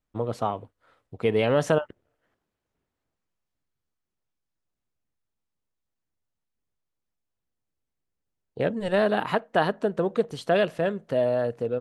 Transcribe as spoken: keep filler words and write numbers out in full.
برمجة صعبة وكده يعني مثلا. يا ابني لا لا، حتى حتى انت ممكن تشتغل فاهم، ت- تبقى